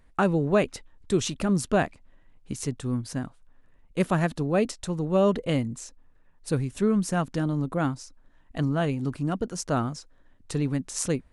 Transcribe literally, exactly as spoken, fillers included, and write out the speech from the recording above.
"I will wait till she comes back," he said to himself, "if I have to wait till the world ends." So he threw himself down on the grass and lay looking up at the stars till he went to sleep.